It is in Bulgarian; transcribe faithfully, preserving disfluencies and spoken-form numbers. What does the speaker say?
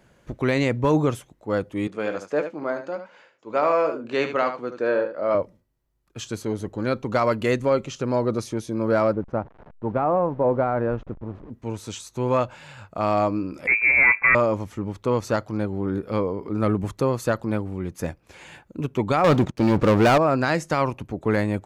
поколение българско, което идва и расте в момента, тогава гей браковете а, ще се узаконят, тогава гей двойки ще могат да си осиновяват деца. Тогава в България ще просъществува а, в любовта във всяко негово, а, на любовта във всяко негово лице. До тогава, докато ни управлява най-старото поколение,